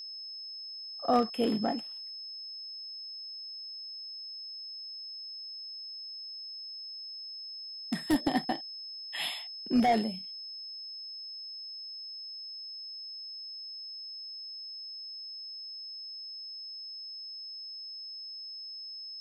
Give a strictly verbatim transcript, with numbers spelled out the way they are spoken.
Ok, vale. Dale.